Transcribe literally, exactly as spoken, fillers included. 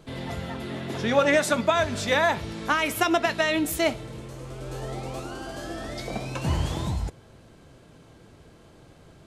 So you want to hear some bounce, yeah? Aye, some a bit bouncy.